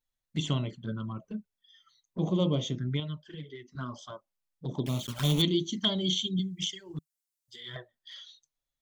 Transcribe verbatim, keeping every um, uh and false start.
Bir sonraki dönem artık. Okula başladım. Bir yandan tır ehliyetini alsam okuldan sonra. Hani böyle iki tane işin gibi bir şey olur bence yani.